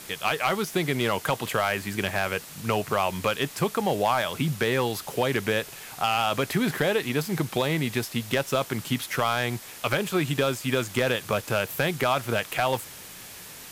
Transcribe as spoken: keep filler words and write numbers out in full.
it. I, I was thinking, you know, a couple tries, he's going to have it, no problem. But it took him a while. He bails quite a bit. Uh, but to his credit, he doesn't complain. He just he gets up and keeps trying. Eventually, he does he does get it. But uh, thank God for that Calif.